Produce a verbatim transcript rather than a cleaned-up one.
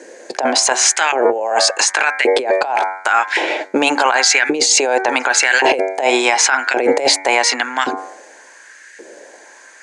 tämmöistä Star Wars-strategiakarttaa, minkälaisia missioita, minkälaisia lähettäjiä, sankarin testejä sinne mahtuu.